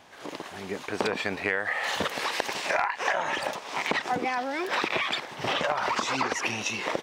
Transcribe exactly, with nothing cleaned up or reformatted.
And get positioned here. Are we got room? Oh, jeez, Gagey.